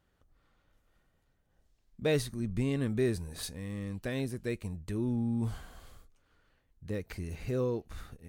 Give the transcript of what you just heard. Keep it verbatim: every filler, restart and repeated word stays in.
basically being in business and things that they can do that could help